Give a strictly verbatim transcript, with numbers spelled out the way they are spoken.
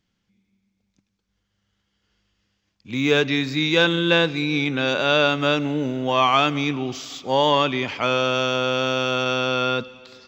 ليجزي الذين آمنوا وعملوا الصالحات